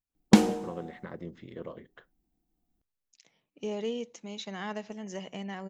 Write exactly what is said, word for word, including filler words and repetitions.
الفراغ اللي إحنا قاعدين فيه، إيه رأيك؟ يا ريت، ماشي، أنا قاعدة فعلًا زهقانة أوي.